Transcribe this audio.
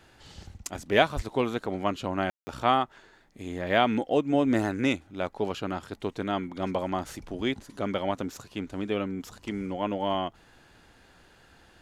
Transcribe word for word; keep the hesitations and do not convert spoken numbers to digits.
אז ביחס לכל זה כמובן שהעונה הצלחה, היה מאוד מאוד מהנה לעקוב השנה אחרי טוטנהאם, גם ברמה הסיפורית, גם ברמת המשחקים, תמיד היו להם משחקים נורא נורא